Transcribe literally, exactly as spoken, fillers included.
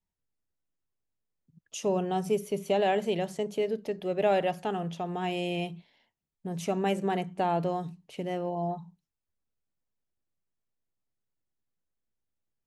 Cionna, sì, sì, sì, allora sì, le ho sentite tutte e due, però in realtà non ci ho mai, non ci ho mai smanettato, ci devo...